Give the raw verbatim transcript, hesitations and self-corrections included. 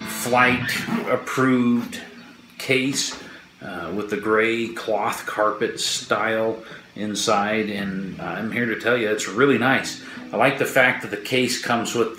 flight approved case uh, with the gray cloth carpet style inside, and uh, I'm here to tell you it's really nice. I like the fact that the case comes with